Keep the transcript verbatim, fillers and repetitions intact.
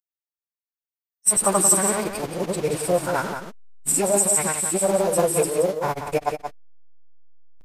cinquante-cinq route de Forain, zéro cinq zéro zéro zéro à Gap.